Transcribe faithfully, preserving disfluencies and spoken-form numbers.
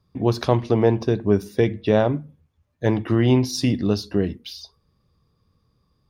was complemented with fig jam and green seedless grapes.